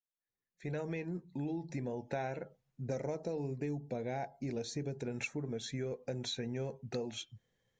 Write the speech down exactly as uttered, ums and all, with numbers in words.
Finalment, l'últim altar derrota el déu pagà i la seva transformació en senyor dels